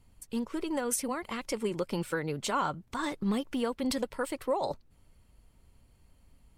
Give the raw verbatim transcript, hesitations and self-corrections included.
including those who aren't actively looking for a new job but might be open to the perfect role.